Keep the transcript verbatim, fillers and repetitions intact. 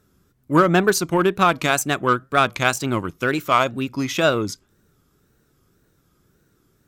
We're a member-supported podcast network broadcasting over thirty-five weekly shows.